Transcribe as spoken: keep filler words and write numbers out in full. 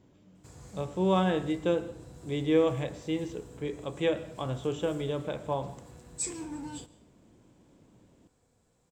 a full unedited video has since appeared on a social media platform.